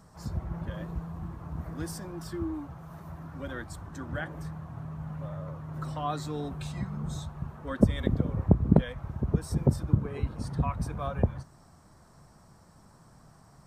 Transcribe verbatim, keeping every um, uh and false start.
Okay, listen to whether it's direct uh, causal cues or it's anecdotal. Okay, listen to the way he talks about it in his